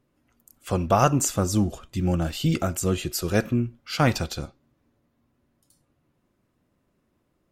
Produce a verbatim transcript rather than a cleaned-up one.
Von Badens Versuch, die Monarchie als solche zu retten, scheiterte.